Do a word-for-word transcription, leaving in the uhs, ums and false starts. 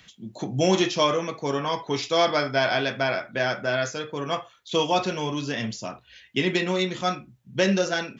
موج چهارم کرونا، کشتار و در در در اثر کرونا، سوغات نوروز امسال. یعنی به نوعی میخوان بندازن